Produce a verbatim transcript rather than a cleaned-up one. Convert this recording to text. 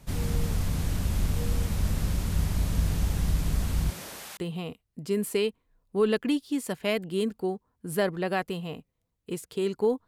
ہیں جن سے وہ لکڑی کی سفید گیند کو ضرب لگاتے ہیں اس کھیل کو